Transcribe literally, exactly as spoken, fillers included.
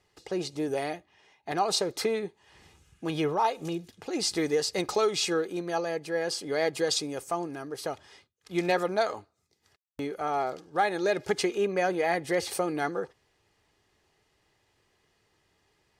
please do that. And also, too, when you write me, please do this. Enclose your email address, your address, and your phone number, so you never know. You uh, write a letter, put your email, your address, your phone number.